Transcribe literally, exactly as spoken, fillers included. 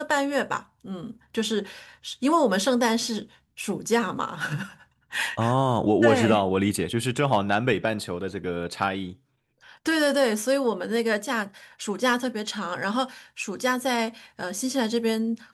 半月吧，嗯，就是因为我们圣诞是暑假嘛。哦，我我知道，对，我理解，就是正好南北半球的这个差异。对对对，所以我们那个假暑假特别长，然后暑假在呃新西兰这边